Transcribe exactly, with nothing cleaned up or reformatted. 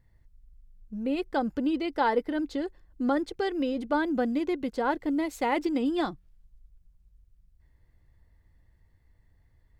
में कंपनी दे कार्यक्रम च मंच पर मेजबान बनने दे बिचार कन्नै सैह्ज नेईं आं।